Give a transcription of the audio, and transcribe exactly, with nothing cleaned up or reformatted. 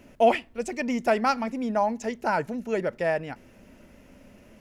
โอ๊ยแล้วฉันก็ดีใจมากมั้งที่มีน้องใช้จ่ายฟุ่มเฟือยแบบแกเนี่ย